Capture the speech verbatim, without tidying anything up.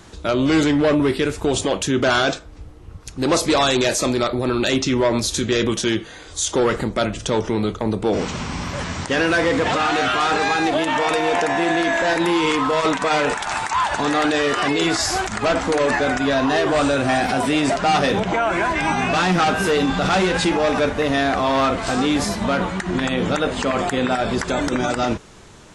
Uh, losing one wicket, of course, not too bad. They must be eyeing at something like one hundred eighty runs to be able to score a competitive total on the on the board. Canada के कप्तान इरफान रबानी की bowling में तब्दीली, पहली ही ball पर उन्होंने अनीस भट्ट को out कर दिया। नए बॉलर हैं अजीज ताहिर, बाएं हाथ से इंतहाई अच्छी बॉल करते हैं और अनीस भट्ट ने गलत शॉट खेला जिसका मैदान